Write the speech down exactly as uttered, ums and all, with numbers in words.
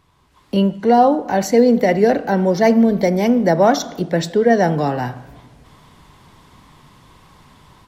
Inclou al seu interior el mosaic muntanyenc de bosc i pastura d'Angola.